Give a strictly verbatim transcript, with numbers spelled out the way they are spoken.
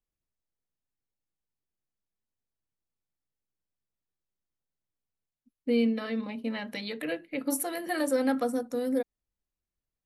Sí, no, imagínate. Yo creo que justamente la semana pasada tuve